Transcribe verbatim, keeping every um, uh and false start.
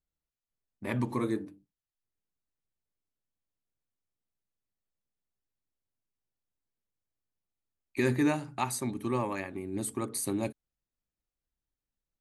بحب الكوره جدا. كده كده احسن بطوله يعني الناس كلها بتستناها.